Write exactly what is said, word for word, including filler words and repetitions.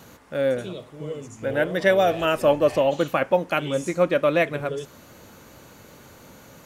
เออดังนั้นไม่ใช่ว่ามาสองต่อสองเป็นฝ่ายป้องกันเหมือนที่เข้าใจตอนแรกนะครับ